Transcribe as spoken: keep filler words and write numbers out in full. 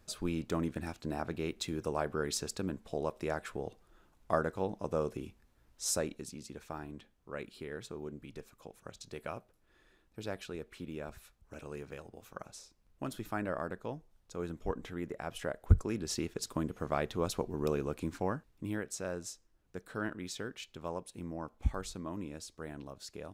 We don't even have to navigate to the library system and pull up the actual article, although the site is easy to find right here, so it wouldn't be difficult for us to dig up. There's actually a P D F readily available for us. Once we find our article, it's always important to read the abstract quickly to see if it's going to provide to us what we're really looking for. And here it says, the current research develops a more parsimonious brand love scale.